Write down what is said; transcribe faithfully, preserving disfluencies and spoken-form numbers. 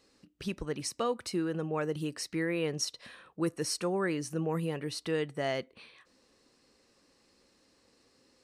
people that he spoke to and the more that he experienced with the stories, the more he understood that